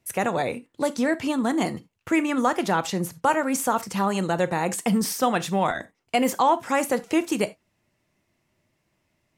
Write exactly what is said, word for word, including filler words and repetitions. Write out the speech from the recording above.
getaway, like European linen, premium luggage options, buttery soft Italian leather bags, and so much more. And is all priced at fifty to